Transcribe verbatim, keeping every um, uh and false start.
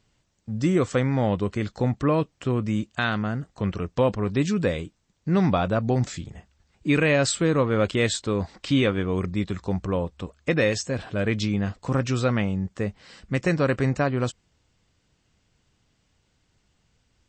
Dio fa in modo che il complotto di Aman contro il popolo dei Giudei non vada a buon fine. Il re Assuero aveva chiesto chi aveva ordito il complotto ed Ester, la regina, coraggiosamente, mettendo a repentaglio la